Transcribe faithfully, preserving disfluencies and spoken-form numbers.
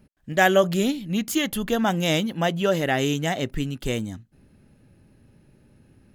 Ndalogi nitie tuke mang'eny ma ji ohero ahinya e piny Kenya.